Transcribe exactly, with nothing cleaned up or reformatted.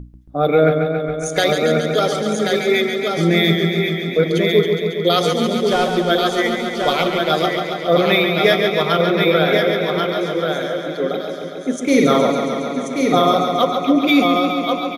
और sky classroom के लिए हमने बच्चों को क्लासरूम की चार दीवारों से बाहर निकाला और उन्हें इंडिया के बाहर नहीं इंडिया के बाहर छोड़ा। इसके अलावा इसके अलावा अब क्योंकि अब